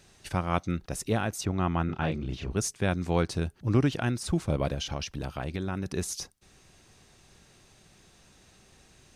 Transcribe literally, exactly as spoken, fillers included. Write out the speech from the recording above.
verraten, dass er als junger Mann eigentlich Jurist werden wollte und nur durch einen Zufall bei der Schauspielerei gelandet ist.